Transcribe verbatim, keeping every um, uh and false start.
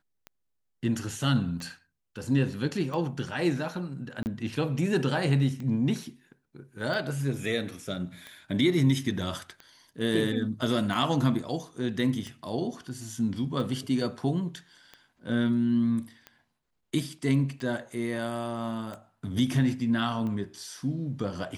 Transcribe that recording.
Interessant. Das sind jetzt wirklich auch drei Sachen. An- Ich glaube, diese drei hätte ich nicht. Ja, das ist ja sehr interessant. An die hätte ich nicht gedacht. Ähm, also an Nahrung habe ich auch, äh, denke ich auch. Das ist ein super wichtiger Punkt. Ähm, Ich denke da eher, wie kann ich die Nahrung mir zubereiten?